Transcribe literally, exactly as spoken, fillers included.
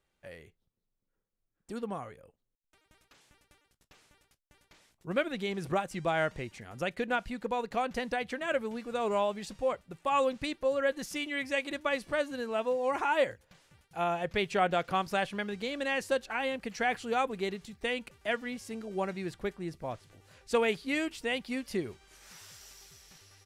Hey. Do the Mario. Remember, the game is brought to you by our Patreons. I could not puke up all the content I churn out every week without all of your support. The following people are at the senior executive vice president level or higher uh, at patreon.com slash remember the game, and as such, I am contractually obligated to thank every single one of you as quickly as possible. So a huge thank you to